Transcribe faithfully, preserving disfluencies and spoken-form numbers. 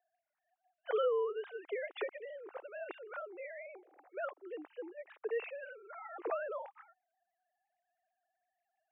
Hello, this is Garrett checking in for the Madison Mountaineering Mount Vinson Expedition, our final